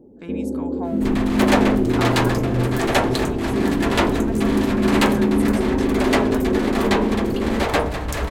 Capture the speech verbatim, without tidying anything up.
babies go home. Um,